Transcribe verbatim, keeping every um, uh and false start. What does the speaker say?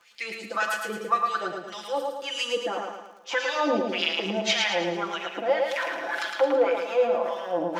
две тысячи двадцать третьего года, но ВОЗ и ныне так. Чиновники изначально делали проект, который не